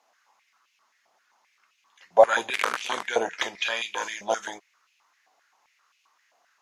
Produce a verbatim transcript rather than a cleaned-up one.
but I didn't think that it contained any living